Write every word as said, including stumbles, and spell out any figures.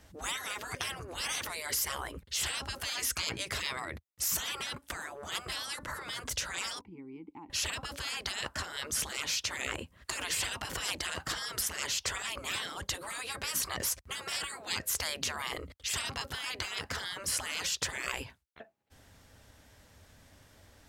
Wherever and whatever you're selling, Shopify's got you covered. Sign up for a one dollar per month trial period at shopify.com slash try. Go to shopify.com slash try now to grow your business, no matter what stage you're in. Shopify.com slash try.